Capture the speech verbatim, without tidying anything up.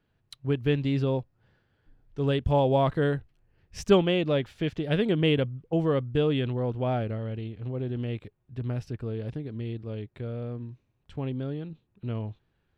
with Vin Diesel, the late Paul Walker. Still made like fifty. I think it made a, over a billion worldwide already. And what did it make domestically? I think it made like um, twenty million. No,